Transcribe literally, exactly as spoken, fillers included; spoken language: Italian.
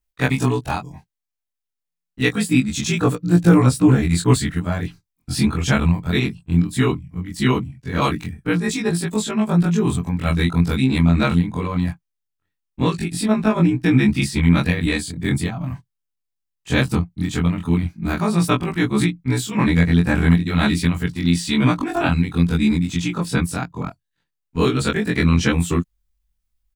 Capitolo ottavo. Gli acquisti di Cicikov dettero la storia ai discorsi più vari. Si incrociarono pareri, induzioni, obiezioni, teoriche, per decidere se fosse o no vantaggioso comprare dei contadini e mandarli in colonia. Molti si vantavano intendentissimi in materia e sentenziavano. Certo, dicevano alcuni, la cosa sta proprio così. Nessuno nega che le terre meridionali siano fertilissime, ma come faranno i contadini di Cicikov senza acqua? Voi lo sapete che non c'è un sol